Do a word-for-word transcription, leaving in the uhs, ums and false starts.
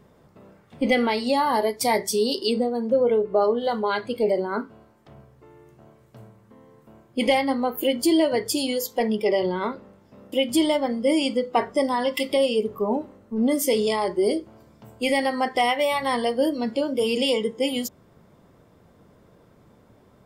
இதை மையா அரைச்சாச்சு. இதை வந்து ஒரு பவுல்ல மாத்திக்கிடலாம். இதை நம்ம ஃப்ரிட்ஜில் வச்சு யூஸ் பண்ணிக்கிடலாம். ஃப்ரிட்ஜில் வந்து இது பத்து நாளுக்கிட்ட இருக்கும், ஒன்றும் செய்யாது. இதை நம்ம தேவையான அளவு மட்டும் டெய்லி எடுத்து யூஸ்